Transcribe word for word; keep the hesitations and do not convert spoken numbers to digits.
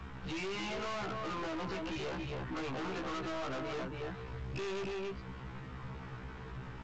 ये मैंने चेक किया, महीना भी लगना था वाला दिया कि